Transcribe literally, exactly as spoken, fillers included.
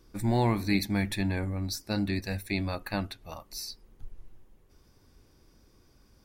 have more of these motor neurons than do their female counterparts.